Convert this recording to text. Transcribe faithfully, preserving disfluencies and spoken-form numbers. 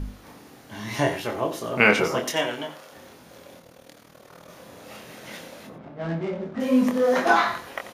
Yeah, I sure hope so. Yeah, sure. It's like ten, isn't it? I gotta get the things to